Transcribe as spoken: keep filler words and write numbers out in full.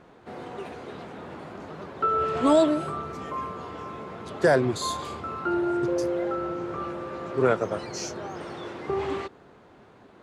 Ne oluyor? Gelmez. Bitti. Buraya kadarmış.